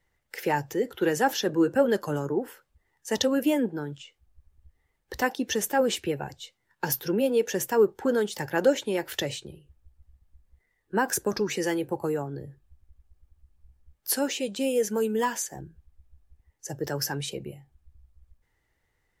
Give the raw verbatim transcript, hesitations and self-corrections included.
Kwiaty, które zawsze były pełne kolorów, zaczęły więdnąć. Ptaki przestały śpiewać, a strumienie przestały płynąć tak radośnie jak wcześniej. Max poczuł się zaniepokojony. Co się dzieje z moim lasem? Zapytał sam siebie.